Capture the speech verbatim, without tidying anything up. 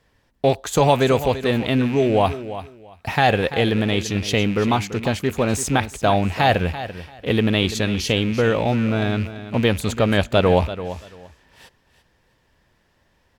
Och så har vi då fått en, en Raw herr Elimination Chamber match. Då kanske vi får en Smackdown herr Elimination Chamber om, om vem som ska möta då